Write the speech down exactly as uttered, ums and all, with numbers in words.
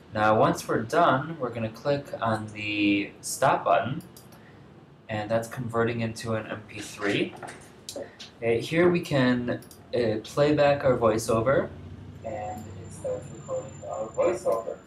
Now once we're done, we're going to click on the stop button, and that's converting into an M P three. Uh, here we can uh, play back our voiceover, and it starts recording our voiceover.